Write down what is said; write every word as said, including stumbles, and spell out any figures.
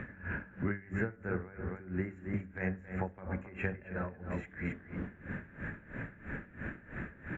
We reserve the right to list events for publication at our own discretion.